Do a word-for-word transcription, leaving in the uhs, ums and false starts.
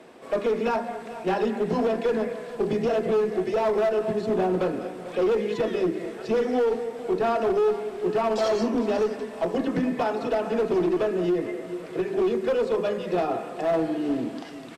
Okay, villa, yani kubu werkene, kubi dia kwe, kubi ya wala pini Sudan ban. Kaya ni chale, chewo, utano wo, utano na wudu yani, akutu bin pan Sudan dina so ni ban ni ye. Ren ko yukara so banji da, um,